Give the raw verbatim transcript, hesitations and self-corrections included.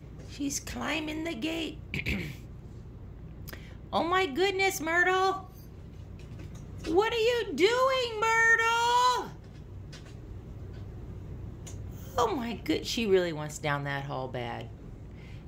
She's climbing the gate. Oh my goodness, Myrtle. What are you doing, Myrtle? Oh my good. She really wants down that hall bad.